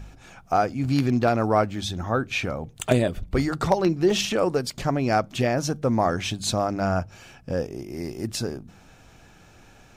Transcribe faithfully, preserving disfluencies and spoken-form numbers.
Uh, you've even done a Rogers and Hart show. I have. But you're calling this show that's coming up Jazz at the Marsh. It's on, uh, uh, it's a,